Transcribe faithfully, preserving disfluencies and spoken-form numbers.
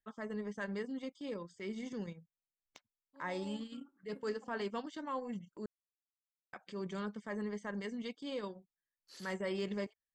ela faz aniversário no mesmo dia que eu, seis de junho. Oh, Aí depois eu falei, vamos chamar o, o porque o Jonathan faz aniversário no mesmo dia que eu. Mas aí ele vai vir